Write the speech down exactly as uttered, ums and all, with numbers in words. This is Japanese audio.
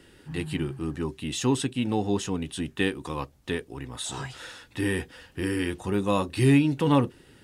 できる病気、小石脳胞症について伺っております。はい、で、えー、これが原因となる